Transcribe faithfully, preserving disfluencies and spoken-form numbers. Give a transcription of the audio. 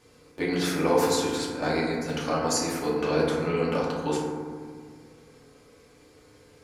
Wegen des Verlaufes durch das bergige Zentralmassiv wurden drei Tunnel und acht Großprojekte